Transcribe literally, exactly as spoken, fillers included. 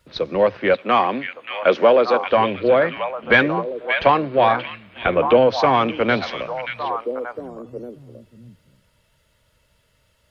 of North Vietnam, as well as at Dong Hoi, Binh, Ton Hoa, and the Do Son Peninsula.